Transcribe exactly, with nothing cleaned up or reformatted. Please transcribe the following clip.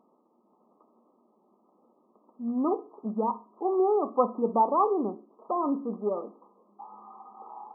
Ну, я умею после баранины танцы делать.